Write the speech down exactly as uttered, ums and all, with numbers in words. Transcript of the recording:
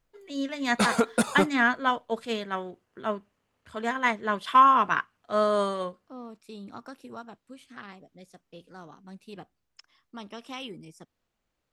นี้อะไรเงี้ยแต่อันเนี้ยเราโอเคเราเราเขาเรียกอะไรเราชอบอ่ะเออเออจริงอ้อก็คิดว่าแบบผู้ชายแบบในสเปคเราอะบางทีแบบมันก็แค่อยู่ในสเปค